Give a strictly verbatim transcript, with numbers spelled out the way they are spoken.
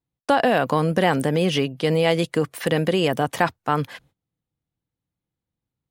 Åtta ögon brände mig i ryggen när jag gick upp för den breda trappan